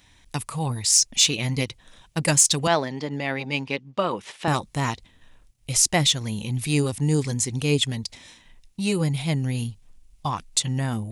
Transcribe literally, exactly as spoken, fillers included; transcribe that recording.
Of course, she ended, Augusta Welland and Mary Mingott both felt that, especially in view of Newland's engagement, you and Henry ought to know.